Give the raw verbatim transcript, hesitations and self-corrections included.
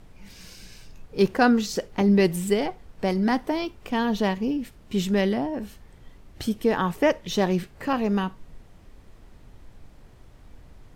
Et comme je, elle me disait, ben le matin, quand j'arrive, puis je me lève, puis que en fait, j'arrive carrément